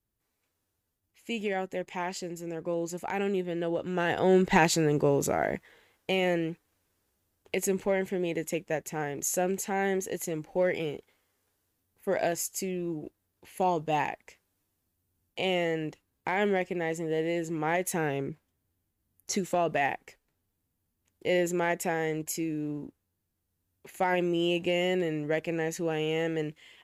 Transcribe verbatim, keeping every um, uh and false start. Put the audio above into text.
figure out their passions and their goals if I don't even know what my own passion and goals are? And it's important for me to take that time. Sometimes it's important for us to fall back. And I'm recognizing that it is my time to fall back. It is my time to find me again and recognize who I am. And